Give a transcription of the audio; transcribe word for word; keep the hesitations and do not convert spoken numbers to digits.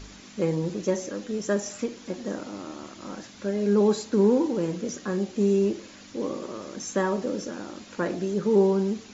Then we just we just sit at the uh, very low stool where this auntie will sell those uh fried bee-hoon